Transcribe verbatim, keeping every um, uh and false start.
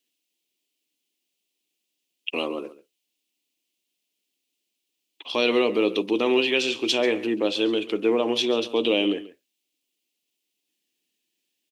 Ah, vale. Joder, bro, pero tu puta música se escuchaba que flipas, eh. Me desperté con la música a las cuatro a m.